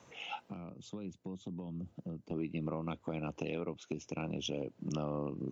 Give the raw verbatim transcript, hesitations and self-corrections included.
A svojím spôsobom to vidím rovnako aj na tej európskej strane, že no,